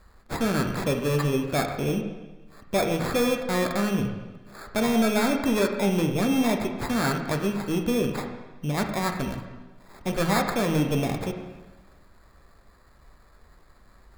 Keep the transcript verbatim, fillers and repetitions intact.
Tom, said Rosalie thoughtfully. That will save our army. But I am allowed to work only one magic charm every three days, not oftener. And perhaps I'll need the magic